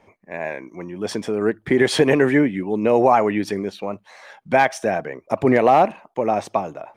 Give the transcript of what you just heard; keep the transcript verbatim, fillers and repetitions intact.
And when you listen to the Rick Peterson interview, you will know why we're using this one. Backstabbing. Apuñalar por la espalda.